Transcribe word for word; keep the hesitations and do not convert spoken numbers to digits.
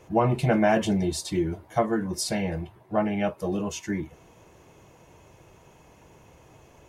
One can imagine these two, covered with sand, running up the little street.